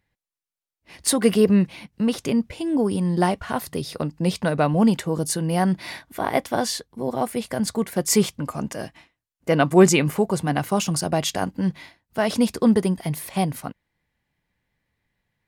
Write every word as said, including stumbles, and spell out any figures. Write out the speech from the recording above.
Zugegeben, mich den Pinguinen leibhaftig und nicht nur über Monitore zu nähern, war etwas, worauf ich ganz gut verzichten konnte. Denn obwohl sie im Fokus meiner Forschungsarbeit standen, war ich nicht unbedingt ein Fan von